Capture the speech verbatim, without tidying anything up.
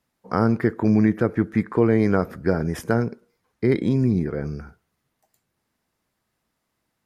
Anche comunità più piccole in Afghanistan e in Iran.